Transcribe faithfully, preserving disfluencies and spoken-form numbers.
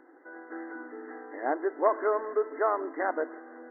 And welcome to John Cabot